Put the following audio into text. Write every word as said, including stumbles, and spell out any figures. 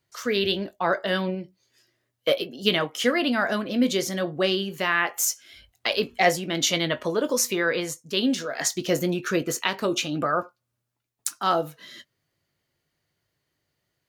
creating our own, you know, curating our own images in a way that, as you mentioned, in a political sphere is dangerous, because then you create this echo chamber of